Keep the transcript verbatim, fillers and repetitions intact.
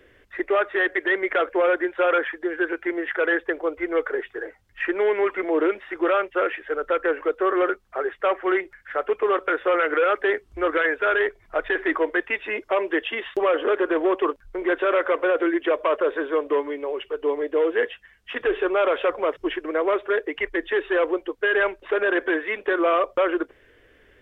Situația epidemică actuală din țară și din județul Timiș, care este în continuă creștere. Și nu în ultimul rând, siguranța și sănătatea jucătorilor, ale staffului și a tuturor persoanelor angrenate în organizare acestei competiții, am decis cu majoritate de voturi înghețarea campionatului Ligii a patra sezon două mii nouăsprezece două mii douăzeci și desemnarea, așa cum ați spus și dumneavoastră, echipei C S A Vântul Peream să ne reprezinte la